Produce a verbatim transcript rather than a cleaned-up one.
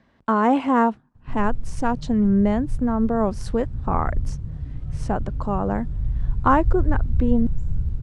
I have had such an immense number of sweethearts, said the caller. I could not be